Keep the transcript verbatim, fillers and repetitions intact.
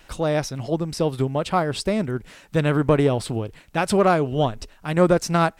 class and hold themselves to a much higher standard than everybody else would. That's what I want. I know that's not